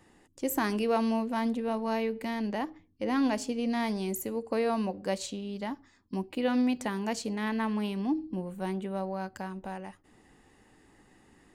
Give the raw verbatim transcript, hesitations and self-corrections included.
Kisangibwa mu buvanjuba bwa Uganda era nga kirinaanye ensibuko y'omugga Kiyira mu kilomita nga kinaana mu emu mu buvanjuba bwa Kampala.